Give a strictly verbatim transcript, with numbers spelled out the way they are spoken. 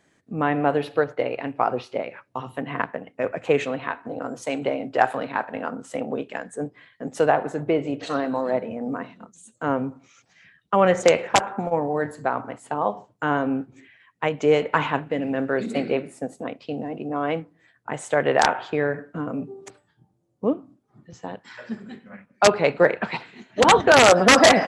My mother's birthday and Father's Day often happen, occasionally happening on the same day and definitely happening on the same weekends. And, and so that was a busy time already in my house. Um, I want to say a couple more words about myself. Um, I did, I have been a member of Saint David's since nineteen ninety-nine. I started out here. Um, whoop, is that? Okay, great. Okay. Welcome. Okay.